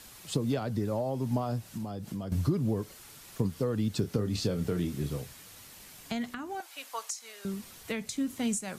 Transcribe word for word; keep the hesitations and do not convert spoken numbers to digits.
so yeah, I did all of my, my, my good work from thirty to thirty-seven, thirty-eight years old. And I want people to, there are two things that